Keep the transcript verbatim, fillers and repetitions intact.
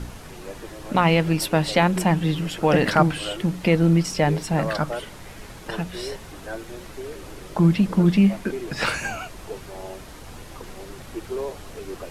Nej, jeg ville spørge stjernetegn, fordi du spurgte, du, du gættede mit stjernetegn. Krebs. Krebs. Goody, goody.